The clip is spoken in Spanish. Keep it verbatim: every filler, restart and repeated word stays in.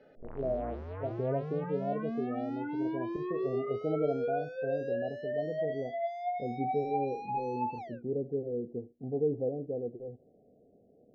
La, la ciudad de la ciencia y el arte, que ya muchos lo conociste, es, es como que la mitad de que más resaltante por la, el tipo de, de infraestructura que, que es un poco diferente a lo que es